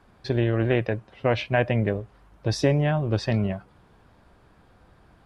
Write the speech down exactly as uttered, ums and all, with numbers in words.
Closely related thrush nightingale, Leucaena leucaena.